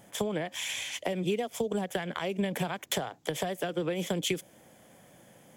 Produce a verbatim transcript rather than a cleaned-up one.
Zone. Ähm, jeder Vogel hat seinen eigenen Charakter. Das heißt also, wenn ich so ein Chief